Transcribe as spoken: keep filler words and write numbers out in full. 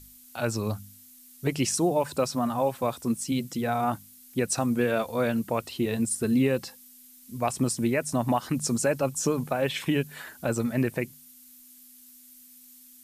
Also wirklich so oft, dass man aufwacht und sieht, ja, jetzt haben wir euren Bot hier installiert. Was müssen wir jetzt noch machen zum Setup zum Beispiel? Also im Endeffekt